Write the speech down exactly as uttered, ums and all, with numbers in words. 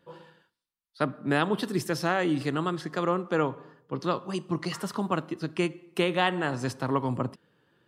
O sea, me da mucha tristeza y dije, no mames, qué cabrón, pero por otro lado, güey, ¿por qué estás compartiendo? O sea, ¿qué, qué ganas de estarlo compartiendo?